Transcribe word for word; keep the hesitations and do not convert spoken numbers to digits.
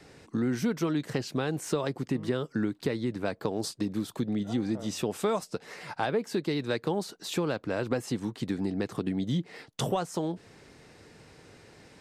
Le jeu de Jean-Luc Reichmann sort, écoutez bien, le cahier de vacances des douze coups de midi aux éditions First. Avec ce cahier de vacances sur la plage, bah c'est vous qui devenez le maître du midi. trois cents